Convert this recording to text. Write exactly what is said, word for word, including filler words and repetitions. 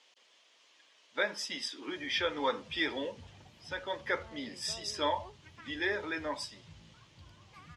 vingt-six rue du Chanoine Pierron, cinquante-quatre mille six cents Villers-lès-Nancy